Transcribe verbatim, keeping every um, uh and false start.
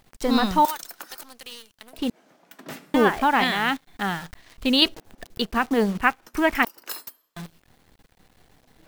จะมาโทษรัฐมนตรีอนุทินถูกเท่าไหร่นะอ่าทีนี้อีกพรรคหนึ่งพรรคเพื่อไทย